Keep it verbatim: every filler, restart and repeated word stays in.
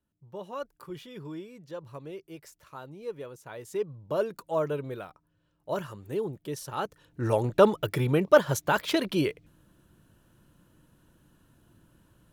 बहुत खुशी हुई जब हमें एक स्थानीय व्यवसाय से बल्क ऑर्डर मिला और हमने उनके साथ लॉन्ग टर्म अग्रीमेंट पर हस्ताक्षर किए।